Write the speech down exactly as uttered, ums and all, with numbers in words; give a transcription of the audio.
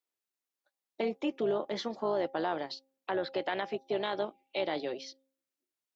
El título es un juego de palabras, a los que tan aficionado era Joyce.